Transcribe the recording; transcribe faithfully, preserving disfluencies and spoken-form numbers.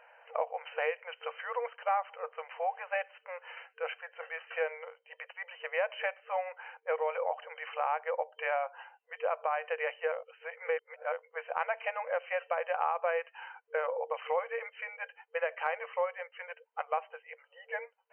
auch ums Verhältnis zur Führungskraft oder zum Vorgesetzten. Da spielt so ein bisschen die betriebliche Wertschätzung eine Rolle, auch um die Frage, ob der Mitarbeiter, der hier eine gewisse Anerkennung erfährt bei der Arbeit, ob er Freude empfindet. Wenn er keine Freude empfindet, an was das eben liegen